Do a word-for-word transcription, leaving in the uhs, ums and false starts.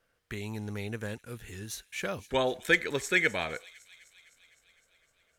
being in the main event of his show. Well, think. Let's think about it.